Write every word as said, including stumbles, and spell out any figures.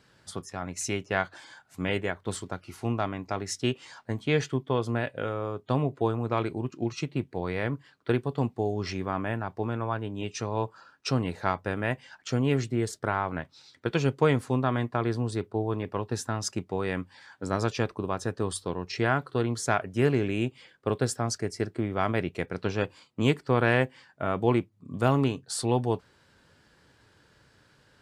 v sociálnych sieťach, v médiách, to sú takí fundamentalisti. Len tiež tuto sme e, tomu pojmu dali urč, určitý pojem, ktorý potom používame na pomenovanie niečoho, čo nechápeme, čo nie vždy je správne. Pretože pojem fundamentalizmus je pôvodne protestantský pojem na začiatku dvadsiateho storočia, ktorým sa delili protestantské cirkvy v Amerike, pretože niektoré boli veľmi slobodné